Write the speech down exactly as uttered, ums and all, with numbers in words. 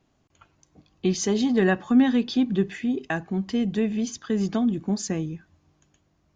Il s'agit de la première équipe depuis à compter deux vice-présidents du conseil.